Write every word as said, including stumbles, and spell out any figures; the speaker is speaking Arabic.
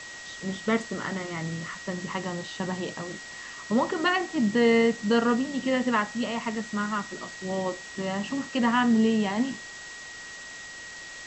مش, مش برسم انا، يعني حاسه ان دي حاجه مش شبهي قوي. وممكن بقى انت تدربيني كده، تبعتيلي اي حاجه اسمعها في الاصوات، اشوف كده هعمل ايه يعني.